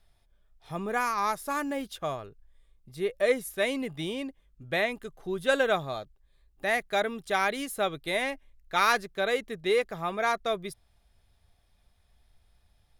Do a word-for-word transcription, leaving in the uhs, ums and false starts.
हमरा आशा नहि छल जे एहि शनिदिन बैंक खुजल रहत तेँ कर्मचारीसभकेँ काज करैत देखि हमरा तँ विस्मय पड़ि गेल।